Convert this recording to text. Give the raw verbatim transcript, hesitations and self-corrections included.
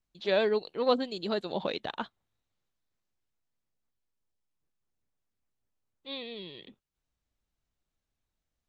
你觉得如如果是你，你会怎么回答？嗯嗯